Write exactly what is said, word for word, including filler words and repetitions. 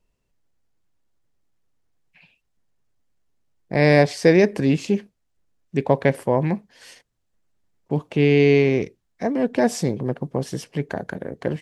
É, acho que seria triste, de qualquer forma, porque é meio que assim, como é que eu posso explicar, cara? Eu quero